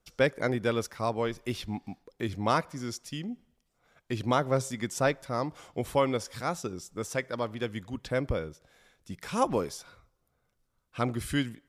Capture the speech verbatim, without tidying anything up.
Respekt an die Dallas Cowboys. Ich, ich mag dieses Team. Ich mag, was sie gezeigt haben. Und vor allem das Krasse ist, das zeigt aber wieder, wie gut Tampa ist. Die Cowboys haben gefühlt